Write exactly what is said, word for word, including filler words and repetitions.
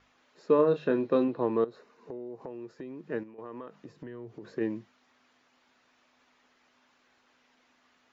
Sir Shenton Thomas, Ho Hong Sing and Mohamed Ismail Hussain.